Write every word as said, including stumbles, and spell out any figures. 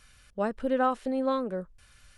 Why put it off any longer?